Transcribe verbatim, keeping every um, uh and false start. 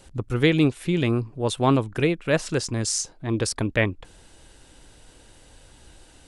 The prevailing feeling was one of great restlessness and discontent.